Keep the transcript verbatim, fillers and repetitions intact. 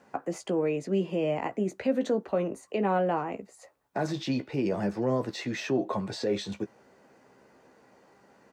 the stories we hear at these pivotal points in our lives. As a G P, I have rather too short conversations with